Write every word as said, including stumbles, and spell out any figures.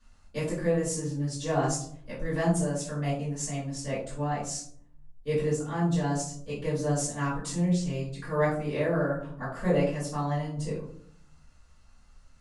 If the criticism is just, it prevents us from making the same mistake twice. If it is unjust, it gives us an opportunity to correct the error our critic has fallen into.